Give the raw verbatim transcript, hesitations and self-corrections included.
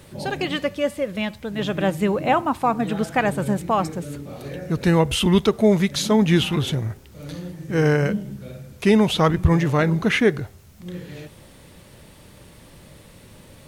O senhor acredita que esse evento Planeja Brasil é uma forma de buscar essas respostas? Eu tenho absoluta convicção disso, Luciana. É, quem não sabe para onde vai nunca chega.